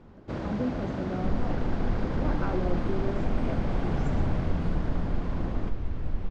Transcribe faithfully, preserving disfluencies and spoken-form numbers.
Something personal. What are your biggest pet peeves?